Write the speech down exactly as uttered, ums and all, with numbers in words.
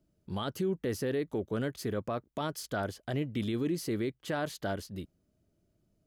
Matthew टेसेरे coconut सिरपाक पांच stars आनी delivery सेवेक चार स्टार्स दी.